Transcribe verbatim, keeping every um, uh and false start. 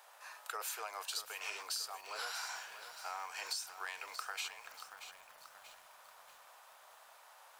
Got a feeling I've just been hitting some limit, um, hence the random crashing.